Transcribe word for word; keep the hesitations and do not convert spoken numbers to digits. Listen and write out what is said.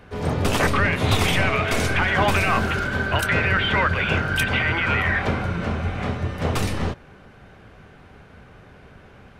Chris, Sheva, how you holding up? I'll be there shortly. Just hang in there.